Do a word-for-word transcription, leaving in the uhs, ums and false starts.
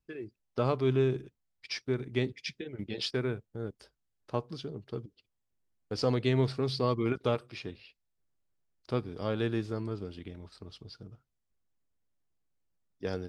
Şey, daha böyle küçükler, gen, küçük demeyeyim gençlere. Evet. Tatlı canım tabii ki. Mesela ama Game of Thrones daha böyle dark bir şey. Tabii aileyle izlenmez bence Game of Thrones mesela. Yani